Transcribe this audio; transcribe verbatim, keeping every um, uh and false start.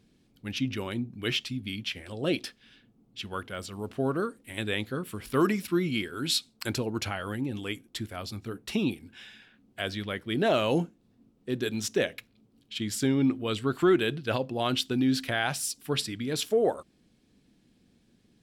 when she joined Wish T V Channel eight. She worked as a reporter and anchor for thirty-three years until retiring in late two thousand thirteen. As you likely know, it didn't stick. She soon was recruited to help launch the newscasts for C B S four.